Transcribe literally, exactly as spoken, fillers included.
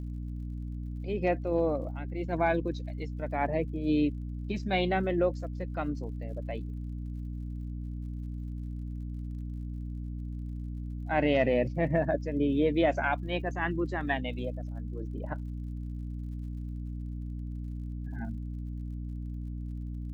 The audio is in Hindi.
ठीक है, तो आखिरी सवाल कुछ इस प्रकार है कि किस महीना में लोग सबसे कम सोते हैं, बताइए। अरे अरे अरे चलिए, ये भी आसान, आपने एक आसान पूछा, मैंने भी एक आसान पूछ दिया। हाँ।